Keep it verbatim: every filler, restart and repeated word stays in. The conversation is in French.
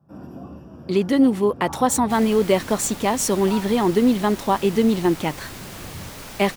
Les deux nouveaux A trois cent vingt Neo d'Air Corsica seront livrés en deux mille vingt-trois et deux mille vingt-quatre. Air